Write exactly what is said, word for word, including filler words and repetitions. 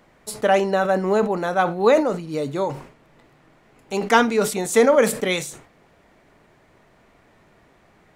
trae nada nuevo, nada bueno, diría yo. En cambio, si en Xenoverse tres